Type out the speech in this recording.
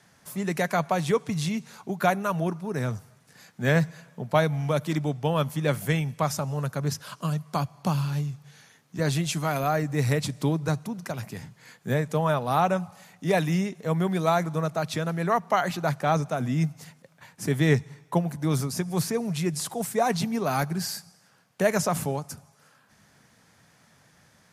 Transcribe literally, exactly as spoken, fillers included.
filha que é capaz de eu pedir o cara em namoro por ela, né? O pai, aquele bobão, a filha vem, passa a mão na cabeça, ai papai, e a gente vai lá e derrete todo, dá tudo que ela quer, né? Então é a Lara, e ali é o meu milagre, dona Tatiana, a melhor parte da casa está ali. Você vê como que Deus, se você um dia desconfiar de milagres, pega essa foto,